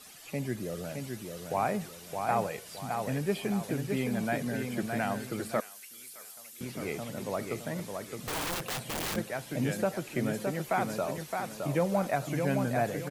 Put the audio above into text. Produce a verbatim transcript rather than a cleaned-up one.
Change your deodorant. Change your deodorant. Why? Why? Phthalates. Phthalates. In addition Phthalates. to in being a nightmare being to pronounce because it starts never like those things. And this stuff accumulates in your fat cells. You don't want estrogen mimetics.